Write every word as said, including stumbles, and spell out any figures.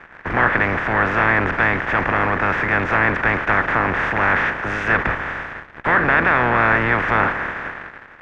Marketing for Zions Bank jumping on with us again, zionsbank dot com slash zip. Gordon, I know uh, you've uh,